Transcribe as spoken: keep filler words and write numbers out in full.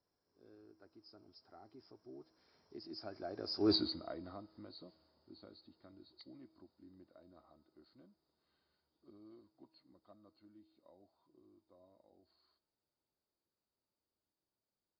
Da geht es dann ums Trageverbot. Es ist halt leider so, es ist ein Einhandmesser. Das heißt, ich kann das ohne Problem mit einer Hand öffnen. Äh, gut, man kann natürlich auch äh, da auf